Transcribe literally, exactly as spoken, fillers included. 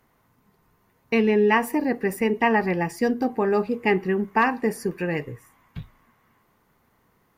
El enlace representa la relación topológica entre un par de subredes.